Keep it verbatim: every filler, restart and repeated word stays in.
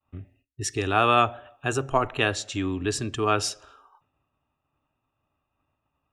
इसके अलावा as a podcast you listen to us